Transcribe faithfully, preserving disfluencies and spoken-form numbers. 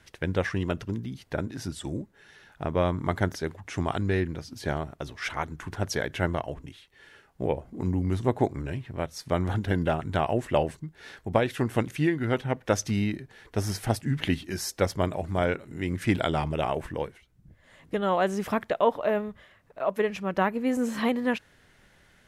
Wenn da schon jemand drin liegt, dann ist es so. Aber man kann es ja gut schon mal anmelden. Das ist ja, also Schaden tut hat es ja scheinbar auch nicht. Oh, und nun müssen wir gucken, ne? Was, wann wir denn da, da auflaufen. Wobei ich schon von vielen gehört habe, dass die, dass es fast üblich ist, dass man auch mal wegen Fehlalarme da aufläuft. Genau, also sie fragte auch, ähm, ob wir denn schon mal da gewesen seien in der Stadt.